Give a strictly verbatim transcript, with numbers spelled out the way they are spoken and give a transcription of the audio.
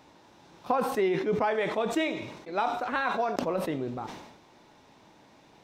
ข้อสี่คือ private coaching รับห้าคนคนละ สี่หมื่น บาท